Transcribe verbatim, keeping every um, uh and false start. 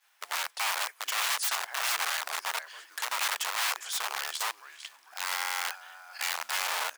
for some reason, uh, and uh,